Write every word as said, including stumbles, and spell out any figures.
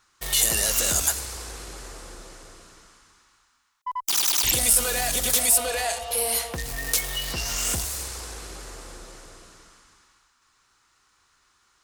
Ken F M. Give me some of that. Give, give me some of that. Yeah.